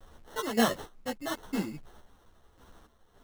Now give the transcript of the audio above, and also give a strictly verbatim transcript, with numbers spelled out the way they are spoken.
Someone else, but not me.